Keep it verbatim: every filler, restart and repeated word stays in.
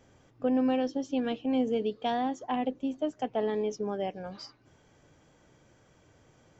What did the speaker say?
con numerosas imágenes dedicadas a artistas catalanes modernos.